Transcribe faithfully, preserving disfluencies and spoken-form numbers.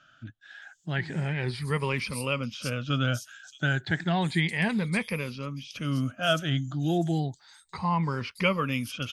like uh, as Revelation eleven says, or the, the technology and the mechanisms to have a global commerce governing system